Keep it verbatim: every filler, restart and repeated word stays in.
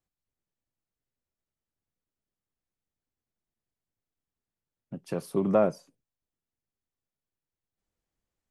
अच्छा, सूरदास।